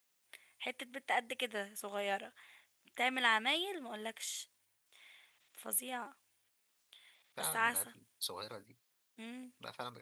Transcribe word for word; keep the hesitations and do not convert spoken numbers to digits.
حتة بنت قد كده صغيرة، بتعمل عمايل ما اقولكش، فظيعة. بس فعلا عسل. العيال الصغيرة دي. امم. لا فعلا